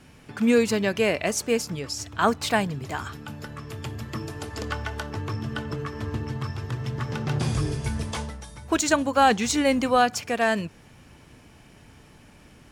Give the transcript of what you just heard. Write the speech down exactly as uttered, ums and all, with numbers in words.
금요일 저녁에 에스비에스 뉴스 아웃라인입니다. 호주 정부가 뉴질랜드와 체결한